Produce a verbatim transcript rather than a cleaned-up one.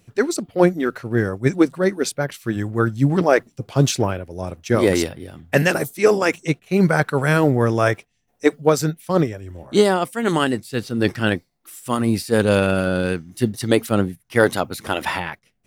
There was a point in your career, with, with great respect for you, where you were like the punchline of a lot of jokes. Yeah, yeah, yeah. And then I feel like it came back around where like it wasn't funny anymore. Yeah, a friend of mine had said something kind of funny. He said uh, to, to make fun of Carrot Top is kind of hack.